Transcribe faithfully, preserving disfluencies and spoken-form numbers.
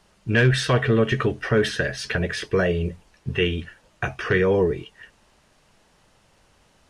No psychological process can explain the "a priori".